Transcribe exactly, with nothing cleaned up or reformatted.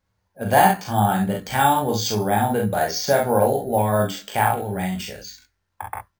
At that time, the town was surrounded by several large cattle ranches.